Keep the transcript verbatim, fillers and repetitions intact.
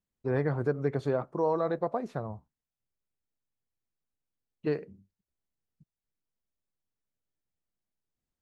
De cafetera, de casualidad, ¿has probado la arepa paisa, no? Que